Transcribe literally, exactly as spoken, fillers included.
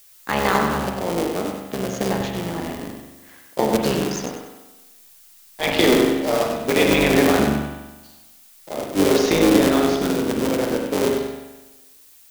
I now hand the call over to Mister Lakshmi Narayan. Over to you, sir. Thank you. Uh, good evening, everyone. Uh, you have seen the announcement of the board and the board